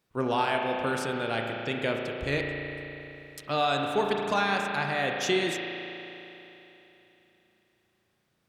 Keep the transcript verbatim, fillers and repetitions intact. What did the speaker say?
reliable person that I could think of to pick. Uh, in the four fifty class, I had Chiz